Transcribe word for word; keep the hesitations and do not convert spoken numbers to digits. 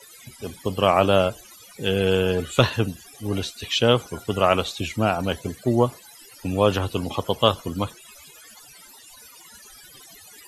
القدرة على الفهم والاستكشاف، والقدرة على استجماع أماكن القوة ومواجهة المخططات والمكر.